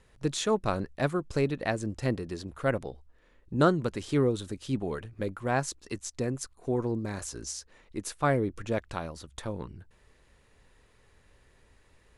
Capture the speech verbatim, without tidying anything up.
That Chopin ever played it as intended is incredible. None but the heroes of the keyboard may grasp its dense chordal masses, its fiery projectiles of tone.